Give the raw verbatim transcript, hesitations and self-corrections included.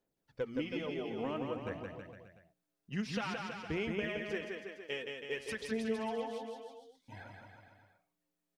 The media will run with that. You shot beanbags at, at, at sixteen-year-olds? Yeah.